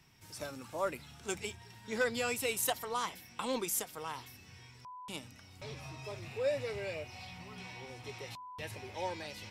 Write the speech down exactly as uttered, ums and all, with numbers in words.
was having a party. Look, he, you heard him yell, he said he's set for life. I won't be set for life. Him. Hey, some fucking quiz over there. I'm gonna get that shit. That's gonna be our mansion.